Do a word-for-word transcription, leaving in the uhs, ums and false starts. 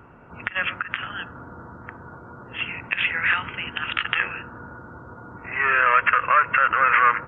You can have a good time. If, you, if you're healthy enough to do it. Yeah, I don't, I don't know if I'm